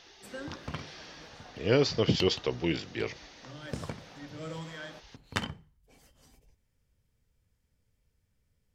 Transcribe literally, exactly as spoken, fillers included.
Ясно, все с тобой, Сбер.